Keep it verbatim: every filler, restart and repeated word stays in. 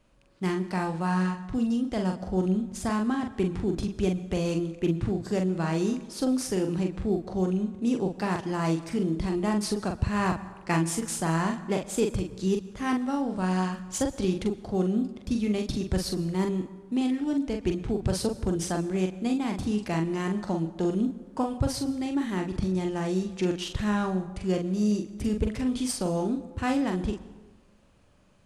นางกล่าวว่าผู้หญิงแต่ละคนสามารถเป็นผู้ที่เปลี่ยนแปลงเป็นผู้เคลื่อนไหวส่งเสริมให้ผู้คนมีโอกาสหลายขึ้นทางด้านสุขภาพการศึกษาและเศรษฐกิจท่านเว้าว่าสตรีทุกคนที่อยู่ในที่ประชุมนั้นแม้ล้วนแต่เป็นผู้ประสบผลสำเร็จในหน้าที่การงานของตนกองประชุมในมหาวิทยาลัยจอร์จทาวน์เทือนนี้ถือเป็นครั้งที่สองภายหลังที่